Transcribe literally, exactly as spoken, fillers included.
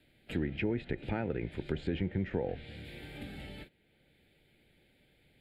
to read joystick piloting for precision control.